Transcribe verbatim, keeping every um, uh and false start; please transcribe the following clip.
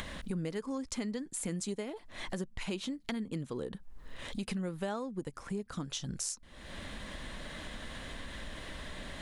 Your medical attendant sends you there as a patient and an invalid. You can revel with a clear conscience.